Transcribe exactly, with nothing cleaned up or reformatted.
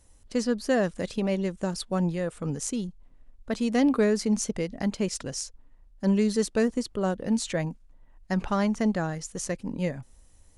'Tis observed that he may live thus one year from the sea, but he then grows insipid and tasteless, and loses both his blood and strength, and pines and dies the second year.